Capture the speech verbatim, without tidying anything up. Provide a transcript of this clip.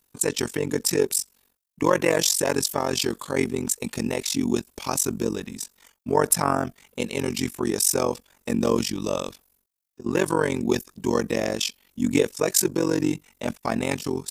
at your fingertips. DoorDash satisfies your cravings and connects you with possibilities, more time and energy for yourself and those you love. Delivering with DoorDash, you get flexibility and financial